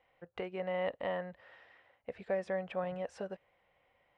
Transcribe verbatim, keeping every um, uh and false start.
digging it and if you guys are enjoying it. So the